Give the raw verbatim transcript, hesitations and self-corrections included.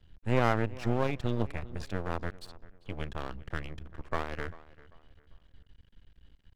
They are a joy to look at, Mister Roberts, he went on, turning to the proprietor.